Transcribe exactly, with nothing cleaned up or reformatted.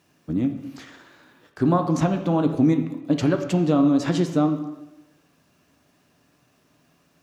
그만큼 삼 일 동안의 고민, 아니, 전략부총장은 사실상